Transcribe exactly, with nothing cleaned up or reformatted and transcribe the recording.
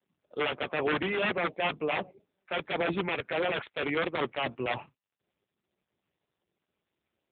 la categoria del cable cal que vagi marcada a l'exterior del cable.